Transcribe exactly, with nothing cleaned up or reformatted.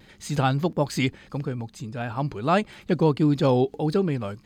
史坦福博士，咁佢目前就係坎培拉一個叫做澳洲未來